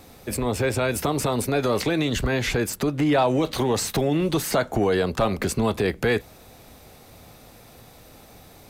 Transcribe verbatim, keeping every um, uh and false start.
No es Aidis Tamsāns, Nedaudz Liniņš, mēs šeit studijā otro stundu sekojam tam, kas notiek pēc